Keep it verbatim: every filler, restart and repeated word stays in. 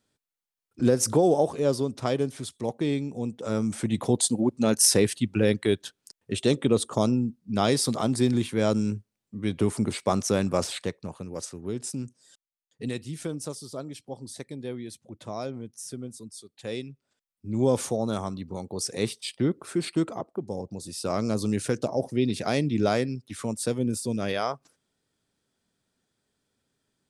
Let's Go, auch eher so 'n Tight End fürs Blocking und, ähm, für die kurzen Routen als Safety Blanket. Ich denke, das kann nice und ansehnlich werden. Wir dürfen gespannt sein, was steckt noch in Russell Wilson. In der Defense hast du's angesprochen, Secondary ist brutal mit Simmons und Surtain. Nur vorne haben die Broncos echt Stück für Stück abgebaut, muss ich sagen. Also, mir fällt da auch wenig ein. Die Line, die Front Seven ist so, na ja.